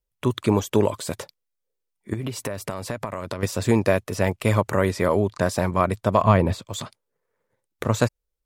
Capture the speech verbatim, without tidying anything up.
Tutkimustulokset. Yhdisteestä on separoitavissa synteettiseen kehoproisio-uutteeseen vaadittava ainesosa. Prosessi